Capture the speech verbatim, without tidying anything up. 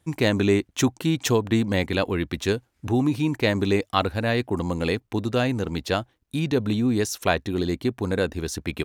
ക്യാമ്പിലെ ഝുഗ്ഗി ഝോപ്ഡി മേഖല ഒഴിപ്പിച്ച് ഭൂമിഹീൻ ക്യാമ്പിലെ അർഹരായ കുടുംബങ്ങളെ പുതുതായി നിർമ്മിച്ച ഇ ഡബ്ല്യു എസ് ഫ്ലാറ്റുകളിലേക്ക് പുനരധിവസിപ്പിക്കും.